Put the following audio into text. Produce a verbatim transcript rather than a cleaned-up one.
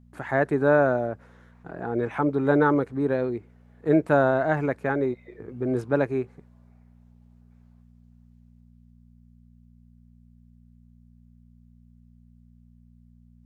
في حياتي ده يعني الحمد لله نعمة كبيرة قوي. انت اهلك يعني بالنسبة لك ايه؟